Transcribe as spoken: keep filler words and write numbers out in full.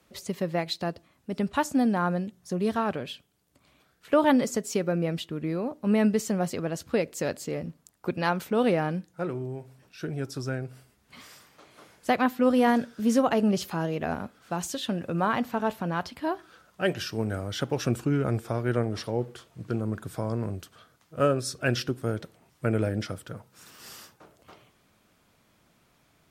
Selbsthilfewerkstatt mit dem passenden Namen Soliradusch. Florian ist jetzt hier bei mir im Studio, um mir ein bisschen was über das Projekt zu erzählen. Guten Abend, Florian. Hallo, schön hier zu sein. Sag mal, Florian, wieso eigentlich Fahrräder? Warst du schon immer ein Fahrradfanatiker? Eigentlich schon, ja. Ich habe auch schon früh an Fahrrädern geschraubt und bin damit gefahren und das äh, ist ein Stück weit meine Leidenschaft, ja.